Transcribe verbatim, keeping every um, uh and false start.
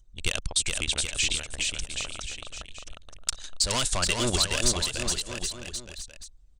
you get apostrophes. So I find it always best.